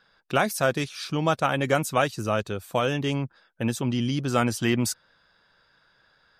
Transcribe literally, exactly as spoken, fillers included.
Gleichzeitig schlummerte eine ganz weiche Seite, vor allen Dingen, wenn es um die Liebe seines Lebens